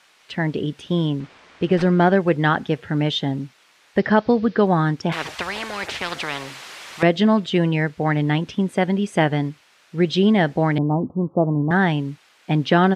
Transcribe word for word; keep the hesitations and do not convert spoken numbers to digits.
turned eighteen because her mother would not give permission. The couple would go on to have three more children. Reginald Junior, born in nineteen seventy-seven, Regina, born in nineteen seventy-nine, and Jonathan